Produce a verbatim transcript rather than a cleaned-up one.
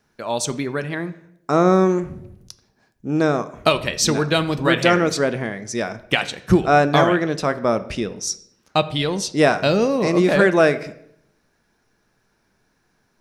also be a red herring? Um, no. Okay, so no. we're done with red we're herrings. We're done with red herrings, yeah. Gotcha, cool. Uh, now right. we're going to talk about peels. Uh, peels? Yeah. Oh, And okay. you've heard like...